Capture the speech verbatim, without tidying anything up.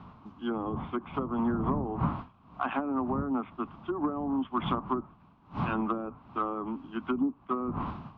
you know, six, seven years old, I had an awareness that the two realms were separate and that um, you didn't uh,